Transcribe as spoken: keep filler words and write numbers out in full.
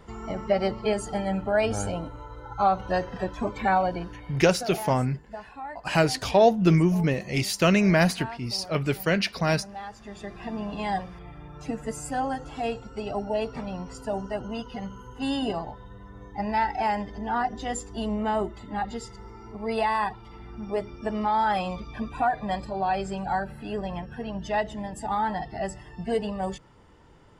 but it is an embracing right. of the, the totality. Gustafson has called the movement a stunning masterpiece of the French class. Masters are coming in to facilitate the awakening so that we can feel and that and not just emote, not just react with the mind, compartmentalizing our feeling and putting judgments on it as good emotion.